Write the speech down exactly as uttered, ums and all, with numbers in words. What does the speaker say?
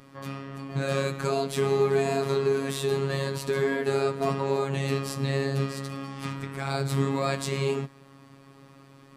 A cultural revolution then stirred up a hornet's nest. The gods were watching.